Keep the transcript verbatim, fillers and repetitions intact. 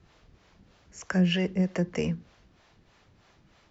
скажи это ты